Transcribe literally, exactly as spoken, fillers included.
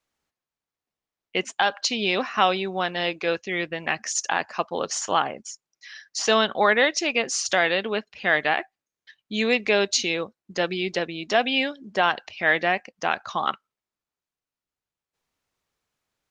It's up to you how you want to go through the next uh, couple of slides. So in order to get started with Pear Deck, you would go to w w w dot pear deck dot com.